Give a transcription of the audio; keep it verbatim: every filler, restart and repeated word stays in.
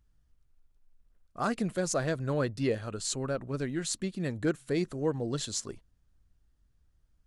I confess I have no idea how to sort out whether you're speaking in good faith or maliciously.